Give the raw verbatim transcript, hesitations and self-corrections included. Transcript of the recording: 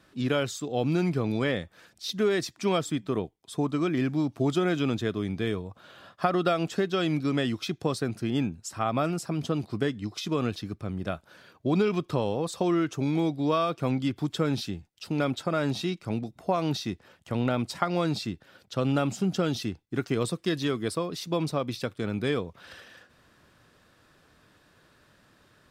일할 수 없는 경우에 치료에 집중할 수 있도록 소득을 일부 보전해주는 제도인데요. 하루당 최저임금의 육십 퍼센트인 사만 삼천구백육십 원을 지급합니다. 오늘부터 서울 종로구와 경기 부천시, 충남 천안시, 경북 포항시, 경남 창원시, 전남 순천시 이렇게 여섯 개 지역에서 시범 사업이 시작되는데요.